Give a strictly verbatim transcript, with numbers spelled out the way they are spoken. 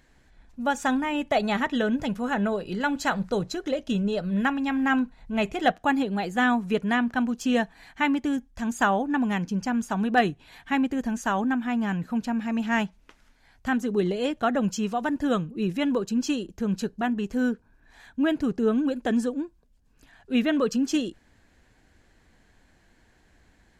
Vào sáng nay, tại Nhà hát lớn thành phố Hà Nội, long trọng tổ chức lễ kỷ niệm năm mươi lăm năm ngày thiết lập quan hệ ngoại giao Việt Nam-Campuchia hai mươi tư tháng sáu năm một nghìn chín trăm sáu mươi bảy, hai mươi tư tháng sáu năm hai nghìn không trăm hai mươi hai. Tham dự buổi lễ có đồng chí Võ Văn Thưởng, Ủy viên Bộ Chính trị, Thường trực Ban Bí thư, nguyên Thủ tướng Nguyễn Tấn Dũng, Ủy viên Bộ Chính trị,